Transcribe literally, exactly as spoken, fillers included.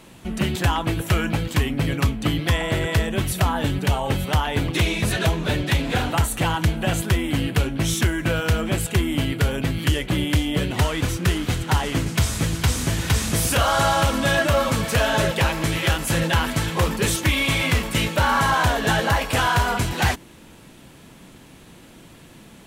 Die Klamen fünf klingen und die Mädels fallen drauf rein. Diese dummen Dinger. Was kann das Leben Schöneres geben? Wir gehen heute nicht heim. Sonnenuntergang die ganze Nacht und es spielt die Balalaika.